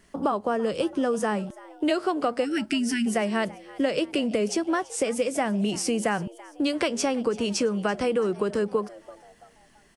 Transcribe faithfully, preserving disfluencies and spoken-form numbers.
bỏ qua lợi ích lâu dài. Nếu không có kế hoạch kinh doanh dài hạn, lợi ích kinh tế trước mắt sẽ dễ dàng bị suy giảm. Những cạnh tranh của thị trường và thay đổi của thời cuộc